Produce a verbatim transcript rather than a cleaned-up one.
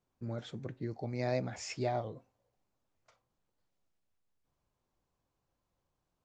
almuerzo porque yo comía demasiado.